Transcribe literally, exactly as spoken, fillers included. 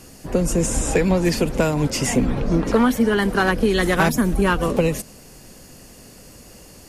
Entonces hemos disfrutado muchísimo. ¿Cómo ha sido la entrada aquí, la llegada ah, a Santiago? Pres-